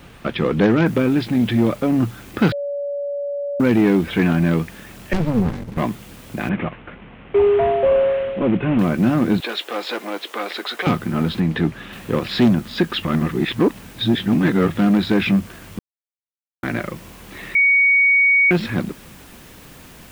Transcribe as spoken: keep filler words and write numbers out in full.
Start your day right by listening to your own personal Radio three ninety every morning from nine o'clock. Well, the time right now is just past seven minutes past six o'clock, and you're listening to your Scene at Six by Motivation. This is your Omega Family Station. I know. Let's have the